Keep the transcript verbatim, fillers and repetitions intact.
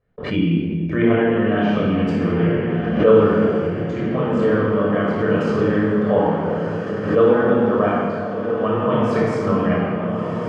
P, three hundred international units per liter. Miller, two point zero milligrams per deciliter. Palm. Miller direct, one point six milligrams.